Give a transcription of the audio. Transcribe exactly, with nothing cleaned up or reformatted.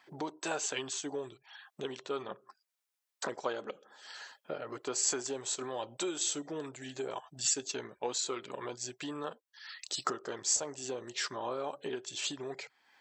Bottas à une seconde d'Hamilton, incroyable. Euh, Bottas seizième seulement à deux secondes du leader, dix-septième Russell devant Mazepin, qui colle quand même cinq dixièmes à Mick Schumacher, et Latifi donc